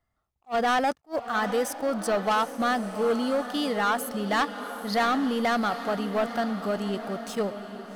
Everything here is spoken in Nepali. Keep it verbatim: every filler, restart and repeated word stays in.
अदालतको आदेशको जवाफमा गोलियों की रासलीला रामलीलामा परिवर्तन गरिएको थियो।